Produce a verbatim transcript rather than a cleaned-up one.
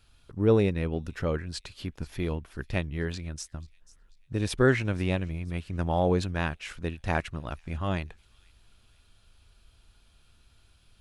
really enabled the Trojans to keep the field for ten years against them, the dispersion of the enemy making them always a match for the detachment left behind.